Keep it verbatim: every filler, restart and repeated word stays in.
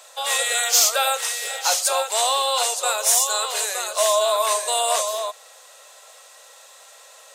بیشتر حتی وابستم ای آقا.